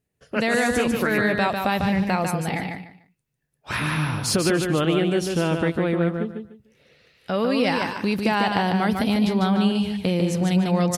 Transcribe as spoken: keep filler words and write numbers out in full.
They're open for about five hundred thousand there. Wow. So, so there's, there's money, money in this, in this uh, breakaway record? Oh, yeah. We've, We've got, got uh, Martha Angeloni is winning the world's